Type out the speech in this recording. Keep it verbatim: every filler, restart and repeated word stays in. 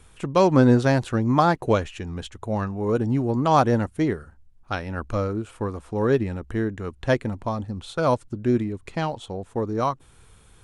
Mister Bowman is answering my question, Mister Cornwood, and you will not interfere, I interposed, for the Floridian appeared to have taken upon himself the duty of counsel for the Ox.